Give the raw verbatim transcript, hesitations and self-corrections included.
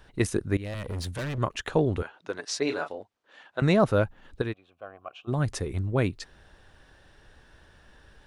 is that the air is very much colder than at sea level, and the other that it is very much lighter in weight.